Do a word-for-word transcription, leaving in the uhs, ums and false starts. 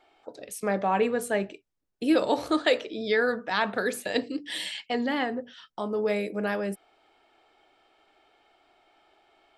days. My body was like, ew, like you're a bad person. And then on the way, when I was